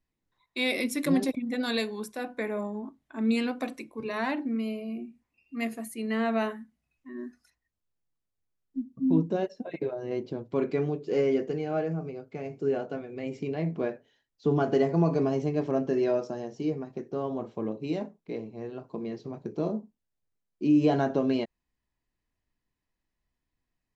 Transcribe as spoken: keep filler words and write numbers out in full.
Eh, sé que a mucha gente no le gusta, pero a mí en lo particular me, me fascinaba. Ah, ujú. Justo a eso iba, de hecho, porque much- eh, yo he tenido varios amigos que han estudiado también medicina y pues sus materias como que más dicen que fueron tediosas y así, es más que todo morfología, que es en los comienzos más que todo, y anatomía.